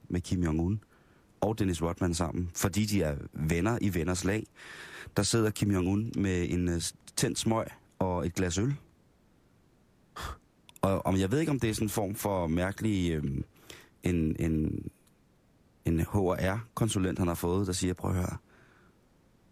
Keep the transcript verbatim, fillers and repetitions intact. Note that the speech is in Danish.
med Kim Jong-un og Dennis Rodman sammen, fordi de er venner i venners lag. Der sidder Kim Jong-un med en uh, tændt smøg og et glas øl. Og, og jeg ved ikke, om det er sådan en form for mærkelig øh, en, en, en H R-konsulent, han har fået, der siger, prøv at høre,